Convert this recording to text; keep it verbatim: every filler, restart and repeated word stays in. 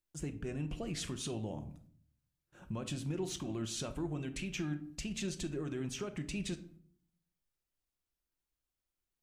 they've been in place for so long. Much as middle schoolers suffer when their teacher teaches to their, or their instructor teaches